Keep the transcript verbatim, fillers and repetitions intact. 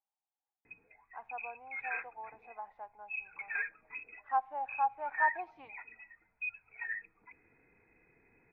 عصبانی میشود و غرش وحشتناکی میکند. خفه خفه خفه شید.